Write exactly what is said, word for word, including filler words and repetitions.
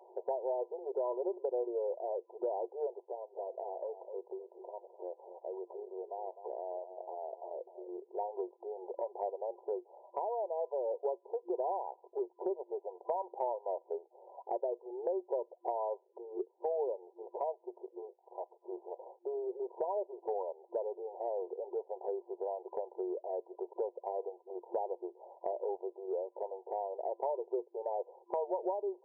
But that was in the ground a little bit earlier uh, today. I do understand that uh, in A T and T comments uh, with really remarked um, uh, uh, the language deemed unparliamentary. However, what kicked it off was criticism from Paul Murphy about the makeup of the forums, the constitution, the neutrality forums that are being held in different places around the country uh, to discuss Ireland's neutrality uh, over the uh, coming time. Uh, Paul is with me now. Paul, what, what is